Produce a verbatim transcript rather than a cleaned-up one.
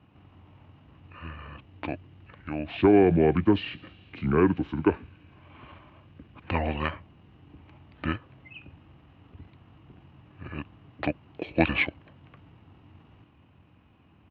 えー、っとシャワーも浴びたし着替えるとするか。なるほどね。でえー、っとここでしょ。